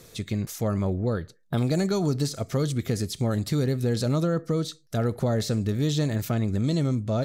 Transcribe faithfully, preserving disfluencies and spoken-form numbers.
you can form a word. I'm gonna go with this approach because it's more intuitive. There's another approach that requires some division and finding the minimum, but